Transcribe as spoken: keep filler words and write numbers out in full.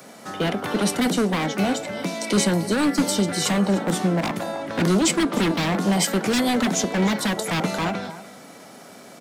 Pierre, który stracił ważność w tysiąc dziewięćset sześćdziesiątym ósmym roku. Podjęliśmy próbę naświetlenia go przy pomocy otworka